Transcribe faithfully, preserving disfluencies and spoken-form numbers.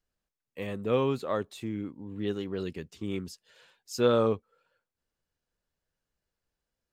And those are two really, really good teams. So